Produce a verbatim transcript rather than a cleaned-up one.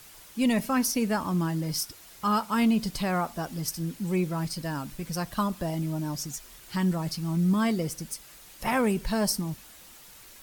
you know, if I see that on my list, I, I need to tear up that list and rewrite it out, because I can't bear anyone else's handwriting on my list. It's very personal.